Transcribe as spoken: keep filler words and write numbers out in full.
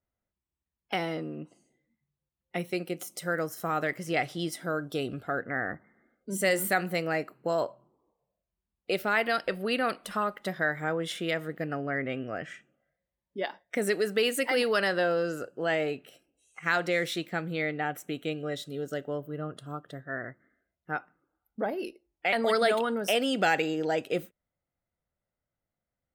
And I think it's Turtle's father, because, yeah, he's her game partner, mm-hmm. says something like, well, if I don't, if we don't talk to her, how is she ever going to learn English? Yeah. Because it was basically and- one of those, like, how dare she come here and not speak English? And he was like, well, if we don't talk to her, how? Right. And, and or, like, like no one was- anybody, like, if